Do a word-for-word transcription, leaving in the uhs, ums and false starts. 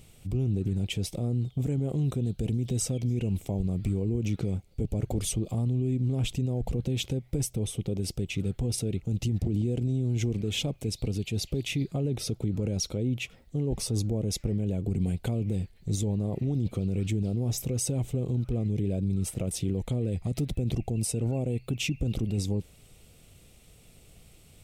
Blândă din acest an, vremea încă ne permite să admirăm fauna biologică. Pe parcursul anului, Mlaștina ocrotește peste o sută de specii de păsări. În timpul iernii, în jur de șaptesprezece specii aleg să cuibărească aici, în loc să zboare spre meleaguri mai calde. Zona unică în regiunea noastră se află în planurile administrației locale, atât pentru conservare cât și pentru dezvoltare.